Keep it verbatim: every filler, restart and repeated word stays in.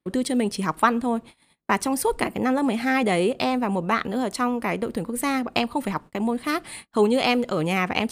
đầu tư cho mình chỉ học văn thôi. Và trong suốt cả cái năm lớp mười hai đấy, em và một bạn nữa ở trong cái đội tuyển quốc gia, em không phải học cái môn khác. Hầu như em ở nhà và em